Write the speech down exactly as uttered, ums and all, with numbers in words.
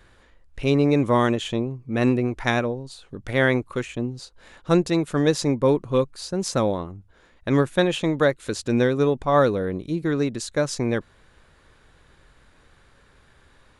Painting and varnishing, mending paddles, repairing cushions, hunting for missing boat hooks, and so on, and were finishing breakfast in their little parlor and eagerly discussing their